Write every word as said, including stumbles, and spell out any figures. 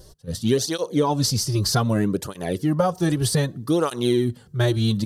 test. You're still, you're obviously sitting somewhere in between that. If you're above thirty percent, good on you. Maybe you